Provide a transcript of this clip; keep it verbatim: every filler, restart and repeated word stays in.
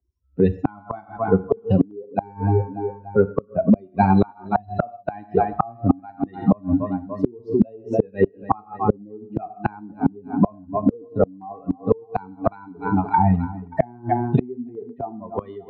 ព្រះសាវកព្រះពុទ្ធមេតាព្រះពុទ្ធបិតាឡាយសតតែជាផលសម្រាប់នៃបុណ្យបុណ្យសួស្ដីសេរីផាត់ដោយមួយជាប់តាមមានបុណ្យបុណ្យស្រមោលអន្តោតាមប្រាណនោះឯងការត្រៀមរៀបចំអ្វីអ្